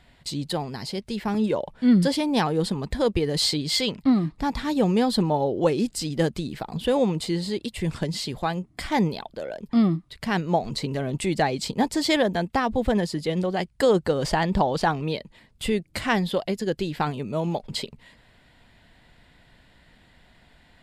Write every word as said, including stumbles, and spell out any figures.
几种哪些地方有、嗯、这些鸟有什么特别的习性，嗯，那它有没有什么危急的地方，所以我们其实是一群很喜欢看鸟的人，嗯，看猛禽的人聚在一起。那这些人呢，大部分的时间都在各个山头上面去看说，哎，这个地方有没有猛禽。